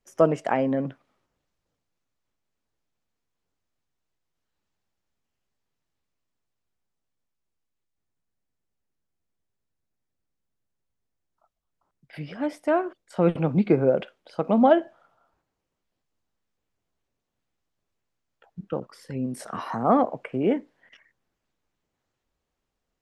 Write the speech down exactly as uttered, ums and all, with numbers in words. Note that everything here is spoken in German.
Ist doch nicht einen. Wie heißt der? Das habe ich noch nie gehört. Sag nochmal. Dog Saints. Aha, okay.